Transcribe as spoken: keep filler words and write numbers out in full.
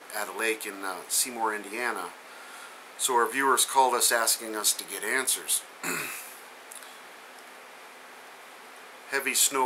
at a lake in uh, Seymour, Indiana. So our viewers called us asking us to get answers. Heavy snow